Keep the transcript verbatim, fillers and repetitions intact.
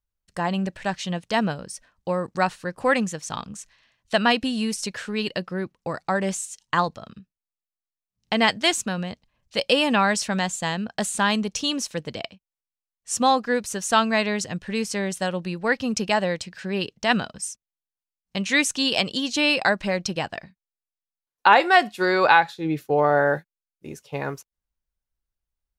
guiding the production of demos or rough recordings of songs that might be used to create a group or artist's album. And at this moment, the A and Rs from S M assign the teams for the day, small groups of songwriters and producers that'll be working together to create demos. And Drewski and E J are paired together. I met Drew actually before these camps.